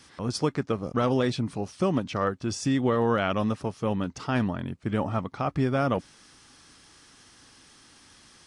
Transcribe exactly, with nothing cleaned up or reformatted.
Let's look at the Revelation fulfillment chart to see where we're at on the fulfillment timeline. If you don't have a copy of that, I'll